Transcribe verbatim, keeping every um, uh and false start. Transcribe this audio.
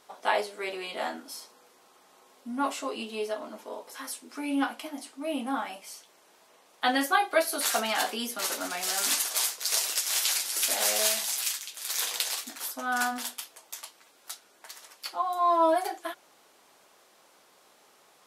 That is really, really dense. I'm not sure what you'd use that one for, but that's really nice. Again, it's really nice. And there's no bristles coming out of these ones at the moment. So, next one. Oh, look at that.